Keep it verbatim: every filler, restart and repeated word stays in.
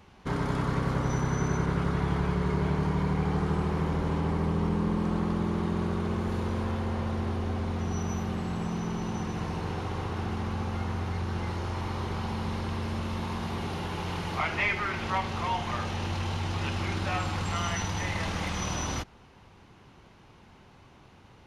Our neighbors from Comer for the two thousand nine